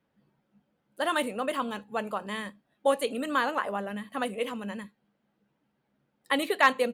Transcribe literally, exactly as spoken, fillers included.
แล้วทำไมถึงต้องไปทำงานวันก่อนหน้าโปรเจกต์นี้มันมาตั้งหลายวันแล้วนะทำไมถึงได้ทำวันนั้นน่ะอันนี้คือการเตรียม